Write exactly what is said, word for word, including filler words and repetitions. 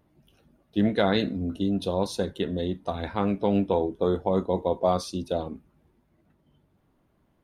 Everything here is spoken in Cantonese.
點解唔見左石硤尾大坑東道對開嗰個巴士站